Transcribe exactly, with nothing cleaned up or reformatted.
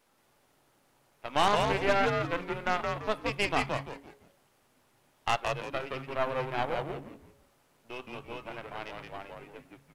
તમામ મીડિયા કર્મીઓના ઉપસ્થિતિમાં આ તાત્કાલિક પુરાવો આવો દૂધનું દૂધ અને પાણીનું પાણી